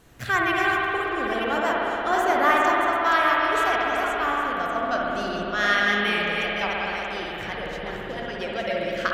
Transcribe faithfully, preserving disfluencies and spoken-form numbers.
ค่ะนี่ก็ยังพูดอยู่เลยว่าแบบเออเสียดายจังสปายังไม่เสร็จถ้าสปาเสร็จเราต้องแบบดีมากแน่ๆเดี๋ยวจะกลับมาอีกค่ะเดี๋ยวชวนเพื่อนมาเยอะกว่าเดิมอีกค่ะ